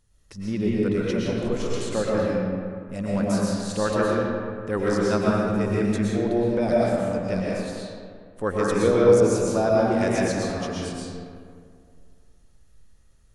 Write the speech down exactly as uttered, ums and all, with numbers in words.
Needed, but a gentle push to start him, and once started, there was nothing within him to hold him back from the depths, for his will was as flabby as his conscience.